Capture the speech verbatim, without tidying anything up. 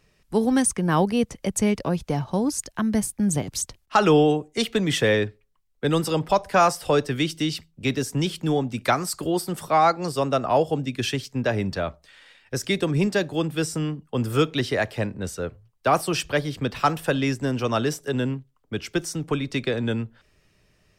Worum es genau geht, erzählt euch der Host am besten selbst. Hallo, ich bin Michel. In unserem Podcast Heute wichtig geht es nicht nur um die ganz großen Fragen, sondern auch um die Geschichten dahinter. Es geht um Hintergrundwissen und wirkliche Erkenntnisse. Dazu spreche ich mit handverlesenen JournalistInnen, mit SpitzenpolitikerInnen